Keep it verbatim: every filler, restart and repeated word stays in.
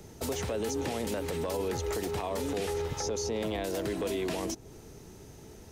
Established by this point that the bow is pretty powerful, so seeing as everybody wants